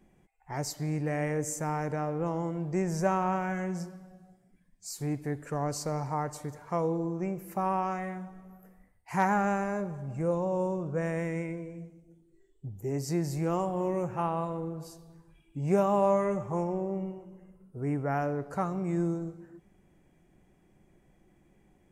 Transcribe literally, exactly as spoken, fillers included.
As we lay aside our own desires, sweep across our hearts with holy fire. Have your way. This is your house, your home. We welcome you.